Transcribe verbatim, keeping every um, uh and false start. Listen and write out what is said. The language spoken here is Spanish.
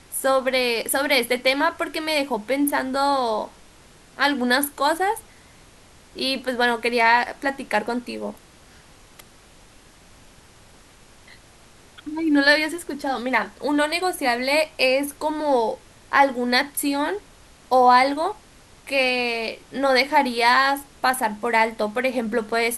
sobre, sobre este tema porque me dejó pensando algunas cosas y pues bueno, quería platicar contigo. Ay, no lo habías escuchado. Mira, un no negociable es como alguna acción o algo que no dejarías pasar por alto. Por ejemplo, puede